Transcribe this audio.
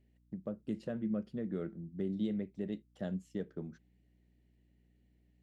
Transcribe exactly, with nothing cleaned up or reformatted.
Bak geçen bir makine gördüm. Belli yemekleri kendisi yapıyormuş.